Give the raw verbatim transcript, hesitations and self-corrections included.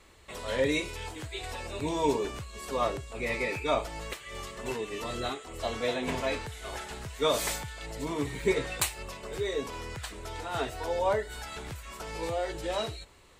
Ready? Good. Visual. Again, again. Go. Good. This one lang. Salve lang yung right. Go. Good. Again. Nice. Forward. Forward jump.